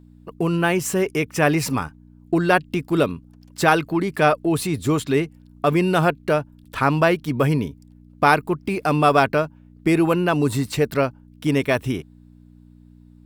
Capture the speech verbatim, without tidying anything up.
उन्नाइस सय एकचालिसमा उल्लाट्टिकुलम, चालकुडीका ओसी जोसले अविन्हट्ट थाम्बाईकी बहिनी पारकुट्टी अम्माबाट पेरुवन्नामुझी क्षेत्र किनेका थिए।